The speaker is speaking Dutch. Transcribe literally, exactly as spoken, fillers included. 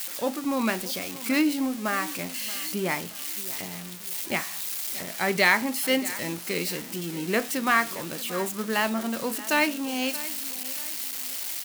Op het moment dat jij een keuze moet maken die jij um, ja, uh, uitdagend vindt, een keuze die je niet lukt te maken omdat je hoofd belemmerende overtuigingen heeft,